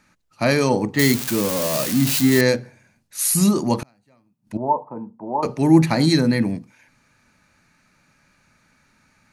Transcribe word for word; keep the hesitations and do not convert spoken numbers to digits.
还有这个一些丝，我看像薄很薄薄如蝉翼的那种